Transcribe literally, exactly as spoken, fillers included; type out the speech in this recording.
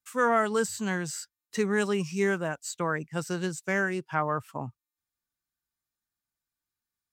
for our listeners to really hear that story because it is very powerful.